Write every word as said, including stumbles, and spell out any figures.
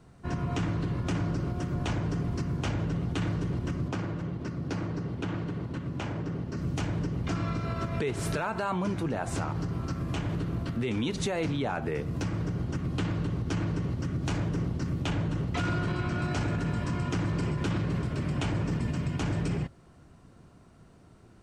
Pe strada Mântuleasa de Mircea Eliade.